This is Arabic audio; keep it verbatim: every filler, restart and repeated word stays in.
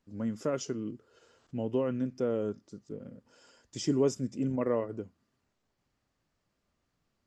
ما ينفعش الموضوع ان انت ت- ت- تشيل وزن تقيل مرة واحدة.